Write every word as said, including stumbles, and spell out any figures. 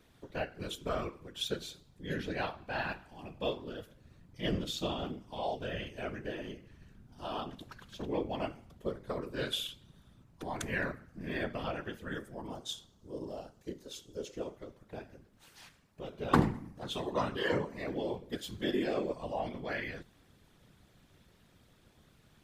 protect this boat, which sits usually out back on a boat lift in the sun all day, every day. Um, so we'll want to put a coat of this on here yeah, about every three or four months. We'll uh, keep this, this gel coat protected. But uh, that's what we're going to do, and we'll get some video along the way.